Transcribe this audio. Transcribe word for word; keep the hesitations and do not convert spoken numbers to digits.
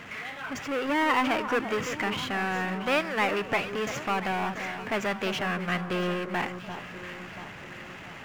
Yesterday, yeah, I had group discussion. Then like we practice for the presentation on Monday, but